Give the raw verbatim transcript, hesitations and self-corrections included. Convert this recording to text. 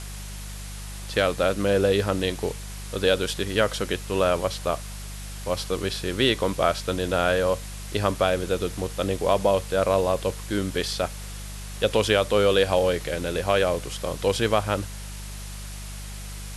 sieltä, että meillä ei ihan niinku, no tietysti jaksokin tulee vasta, vasta vissiin viikon päästä, niin nämä ei ole ihan päivitetyt, mutta niinku About ja rallaa top kympissä. Ja tosiaan toi oli ihan oikein, eli hajautusta on tosi vähän.